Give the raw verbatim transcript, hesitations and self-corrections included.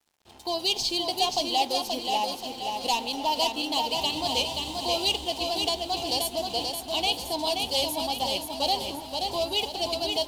कोविडशिल्डचा पहिला डोस घेतला आहे. ग्रामीण भागातील नागरिकांमध्ये कोविड प्रतिबंधात्मक लस बद्दल अनेक समज गैरसमज आहेत, परंतु कोविड प्रतिबंधात्मक